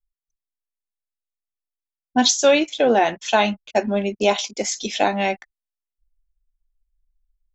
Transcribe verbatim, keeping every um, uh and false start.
Mae'r swydd rhywle yn Ffrainc er mwyn i ddeall i dysgu Ffrangeg.